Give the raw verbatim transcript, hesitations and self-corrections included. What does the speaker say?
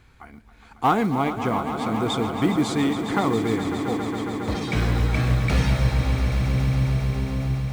I'm Mike Jones, and this is B B C Caribbean Report.